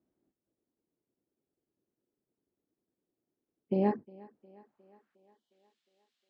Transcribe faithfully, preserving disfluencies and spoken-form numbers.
Thế à?